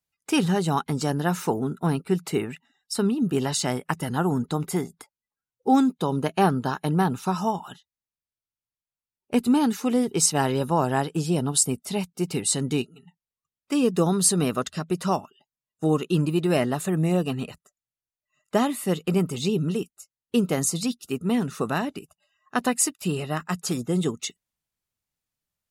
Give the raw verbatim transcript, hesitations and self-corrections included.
tillhör jag en generation och en kultur som inbillar sig att den har ont om tid. Ont om det enda en människa har. Ett människoliv i Sverige varar i genomsnitt trettio tusen dygn. Det är de som är vårt kapital, vår individuella förmögenhet. Därför är det inte rimligt, inte ens riktigt människovärdigt, att acceptera att tiden gjorts